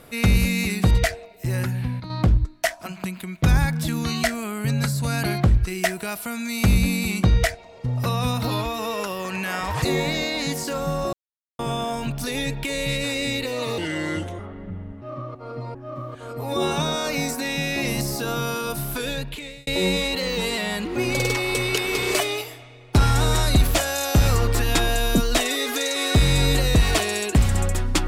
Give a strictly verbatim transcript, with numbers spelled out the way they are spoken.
Yeah, I'm thinking back to when you were in the sweater that you got from me. Oh, now it's so complicated. Why is this suffocating me?